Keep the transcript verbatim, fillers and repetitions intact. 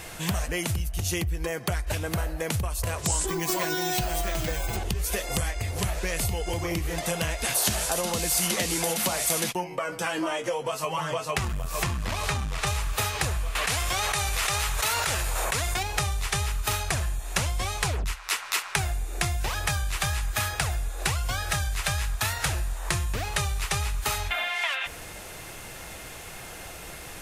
Ladies keep shaping their back and the man then bust that one thing is skanking. Step left, step right, bare smoke we're waving tonight. I don't wanna see any more fights. I'm in boom bam time, my girl, bust a wine, bust a wine, bust a wine.